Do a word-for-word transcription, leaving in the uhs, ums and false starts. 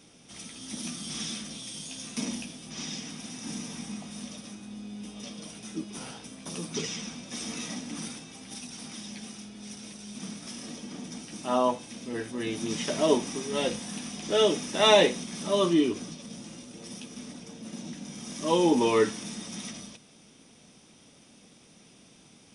Oh, we're, we're being shot. Oh, run. No, die! All of you! Oh, Lord.